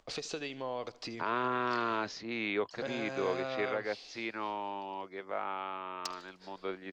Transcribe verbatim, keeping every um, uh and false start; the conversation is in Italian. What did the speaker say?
La festa dei morti. Ah, sì, ho capito che c'è il Eh, ragazzino che va nel mondo degli